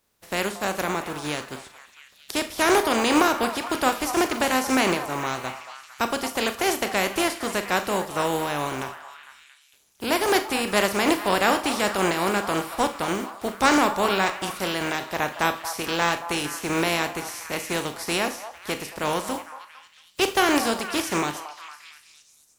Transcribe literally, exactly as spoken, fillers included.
ενδιαφέρουσα δραματουργία τους. Και πιάνω το νήμα από εκεί που το αφήσαμε την περασμένη εβδομάδα, από τις τελευταίες δεκαετίες του δέκατου όγδοου αιώνα. Λέγαμε την περασμένη φορά ότι για τον αιώνα των Φώτων, που πάνω απ' όλα ήθελε να κρατά ψηλά τη σημαία της αισιοδοξίας και της προόδου, ήταν ζωτική σημασία.